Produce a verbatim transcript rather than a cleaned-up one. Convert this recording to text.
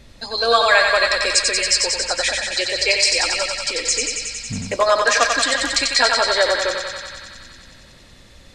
হলেও আমার একবার এটাকে এক্সপেরিয়েন্স করতে তাদের সাথে আমি যেতে চেয়েছি, আমিও চেয়েছি, এবং আমাদের সবকিছু যখন ঠিকঠাক ভাবে যাওয়ার জন্য